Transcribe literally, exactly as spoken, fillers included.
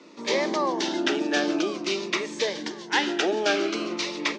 Yebo, mina ngibingise, ungangilingi.